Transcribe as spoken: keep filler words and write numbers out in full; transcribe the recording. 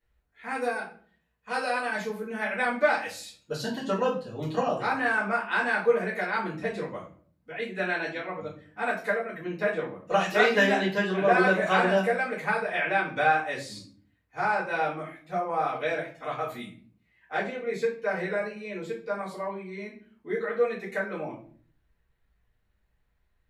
هذا هذا انا اشوف انه اعلام بائس. بس انت جربته وانت راضي. انا ما انا اقولها لك الان من تجربه، بعيد ان انا جربته، انا اتكلم لك من تجربه. راح تعيدها يعني تجربه ولا انا اتكلم لك هذا اعلام بائس، هذا محتوى غير احترافي. اجيب لي سته هلاليين وسته نصراويين ويقعدون يتكلمون.